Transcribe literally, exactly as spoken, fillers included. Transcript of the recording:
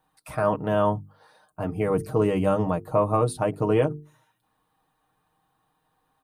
count now. I'm here with Kalia Young, my co-host. Hi, Kalia.